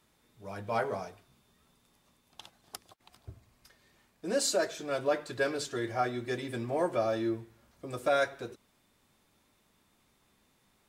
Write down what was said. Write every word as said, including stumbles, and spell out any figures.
ride by ride. In this section, I'd like to demonstrate how you get even more value from the fact that